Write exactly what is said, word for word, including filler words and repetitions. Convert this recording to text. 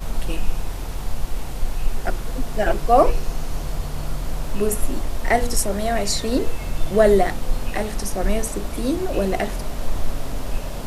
اوكي الارقام بصي ألف وتسعمية وعشرين ولا ألف وتسعمية وستين ولا ألف